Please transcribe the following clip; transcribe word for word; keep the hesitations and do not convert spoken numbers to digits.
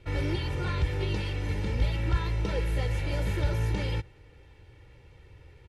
Beneath my feet, make my footsteps feel so sweet.